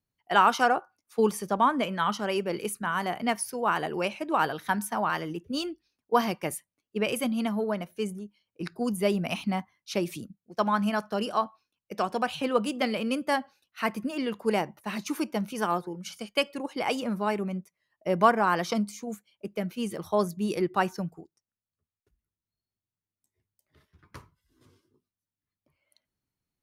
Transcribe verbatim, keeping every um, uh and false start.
العشرة فولس طبعًا، لإن عشرة يبقى الاسم على نَفْسه وعلى الواحد وعلى الخمسة وعلى الاتنين وهكذا. يبقى إذًا هنا هو نفّذ لي الكود زي ما إحنا شايفين. وطبعًا هنا الطريقة تعتبر حلوة جدًا، لإن أنت هتتنقل للكولاب، فهتشوف التنفيذ على طول، مش هتحتاج تروح لأي environment آآ برّه علشان تشوف التنفيذ الخاص بالPython code.